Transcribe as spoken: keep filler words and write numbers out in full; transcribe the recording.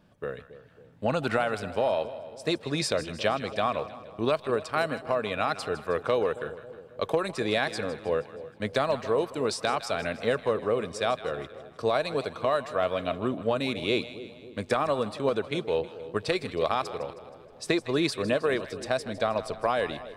One of the drivers involved, State Police Sergeant John McDonald, who left a retirement party in Oxford for a coworker. According to the accident report, McDonald drove through a stop sign on Airport Road in Southbury, colliding with a car traveling on Route one eighty-eight. McDonald and two other people were taken to a hospital. State police were never able to test McDonald's sobriety